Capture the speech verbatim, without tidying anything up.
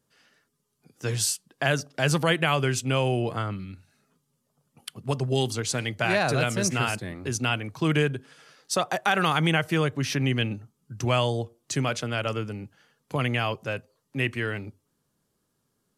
There's as as of right now, there's no um, what the Wolves are sending back yeah, to them is not is not included. So I, I don't know. I mean, I feel like we shouldn't even dwell too much on that, other than pointing out that Napier and